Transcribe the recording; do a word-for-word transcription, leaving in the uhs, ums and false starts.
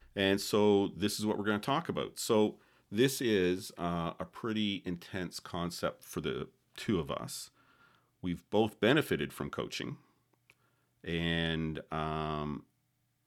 And so this is what we're going to talk about. So this is uh, a pretty intense concept for the two of us. We've both benefited from coaching. And um,